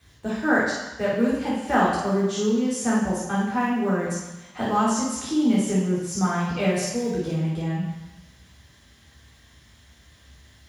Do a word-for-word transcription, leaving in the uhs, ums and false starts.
The hurt that Ruth had felt over Julia Semple's unkind words had lost its keenness in Ruth's mind ere school began again.